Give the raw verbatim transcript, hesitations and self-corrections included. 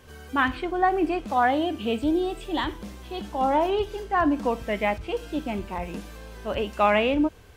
মাংসগুলো আমি যে কড়াইয়ে ভেজে নিয়েছিলাম সেই কড়াইয়ে কিন্তু আমি করতে যাচ্ছি চিকেন কারি। তো এই কড়াইয়ের মধ্যে